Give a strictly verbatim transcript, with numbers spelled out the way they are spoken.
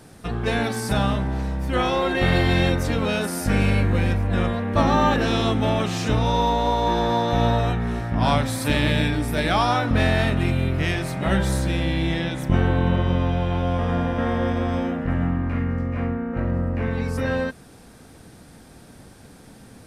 Their song thrown into a sea with no bottom or shore. Our sins, they are many, his mercy is more.